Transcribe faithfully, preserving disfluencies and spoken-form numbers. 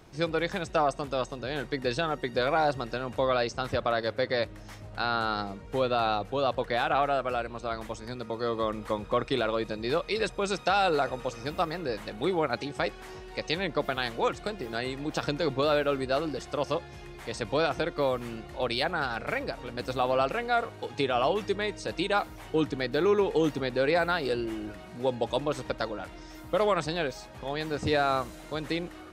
de origen está bastante, bastante bien. El pick de Janna, el pick de Gragas, mantener un poco la distancia para que Peke uh, pueda, pueda pokear. Ahora hablaremos de la composición de pokeo con, con Corki largo y tendido. Y después está la composición también de, de muy buena teamfight que tiene en Copenhagen Worlds, Quentin. Hay mucha gente que puede haber olvidado el destrozo que se puede hacer con Orianna Rengar. Le metes la bola al Rengar, tira la ultimate, se tira, ultimate de Lulu, ultimate de Orianna y el wombo combo es espectacular. Pero bueno, señores, como bien decía Quentin,